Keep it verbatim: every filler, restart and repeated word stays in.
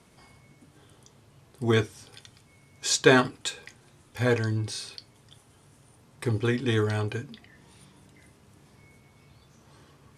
with stamped patterns completely around it.